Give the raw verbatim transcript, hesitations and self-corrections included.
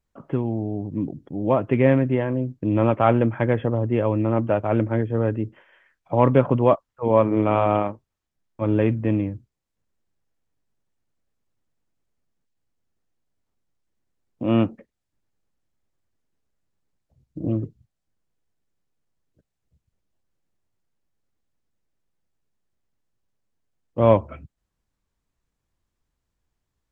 وقت و- ووقت جامد يعني ان انا اتعلم حاجه شبه دي، او ان انا ابدا اتعلم حاجه شبه دي. الحوار بياخد وقت ولا ولا ايه الدنيا؟ امم. امم. اه.